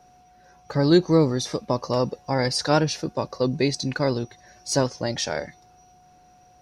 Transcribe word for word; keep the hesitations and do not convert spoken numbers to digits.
Carluke Rovers Football Club are a Scottish football club based in Carluke, South Lancashire.